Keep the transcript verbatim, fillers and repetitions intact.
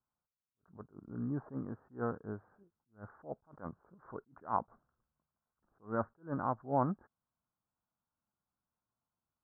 what the new thing is here is you have four patterns for each A R P. So we are still in A R P one.